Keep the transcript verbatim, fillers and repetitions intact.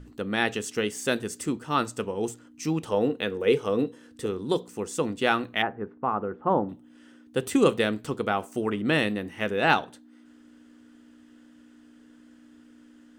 The magistrate sent his two constables, Zhu Tong and Lei Heng, to look for Song Jiang at his father's home. The two of them took about forty men and headed out.